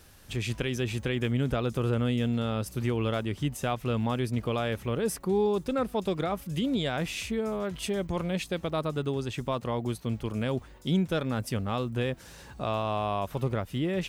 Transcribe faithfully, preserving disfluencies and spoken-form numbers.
și treizeci și trei de minute alături de noi în studioul Radio Hit se află Marius Nicolae Florescu, tânăr fotograf din Iași, ce pornește pe data de douăzeci și patru august un turneu internațional de uh, fotografie